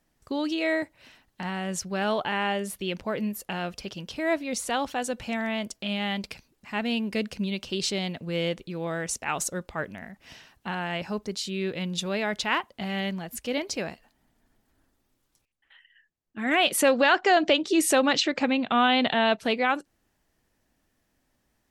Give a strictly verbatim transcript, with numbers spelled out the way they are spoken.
school year, as well as the importance of taking care of yourself as a parent and having good communication with your spouse or partner. I hope that you enjoy our chat, and let's get into it. All right. So welcome. Thank you so much for coming on uh, Playground.